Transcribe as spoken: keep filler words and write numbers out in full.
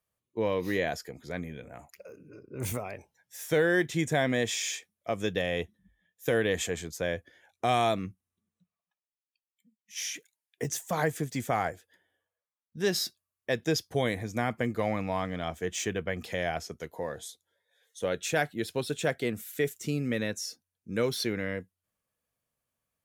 Well, re-ask him because I need to know. Uh, fine. Third tea time ish of the day, third ish, I should say. Um, it's five fifty-five. This at this point has not been going long enough. It should have been chaos at the course. So I check. You're supposed to check in fifteen minutes, no sooner.